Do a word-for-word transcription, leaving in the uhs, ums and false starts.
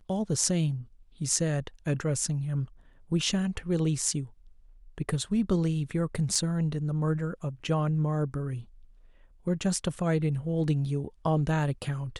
"All the same," he said, addressing him, "we shan't release you, because we believe you're concerned in the murder of John Marbury. We're justified in holding you on that account,